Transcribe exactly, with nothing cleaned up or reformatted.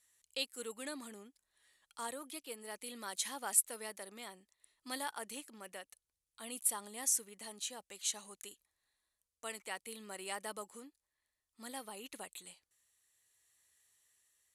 एक रुग्ण म्हणून आरोग्य केंद्रातील माझ्या वास्तव्यादरम्यान मला अधिक मदत आणि चांगल्या सुविधांची अपेक्षा होती, पण त्यातील मर्यादा बघून मला वाईट वाटले.